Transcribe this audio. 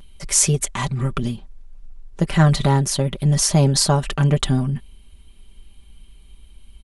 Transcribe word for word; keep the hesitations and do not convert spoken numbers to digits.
succeeds admirably," the Count had answered in the same soft undertone.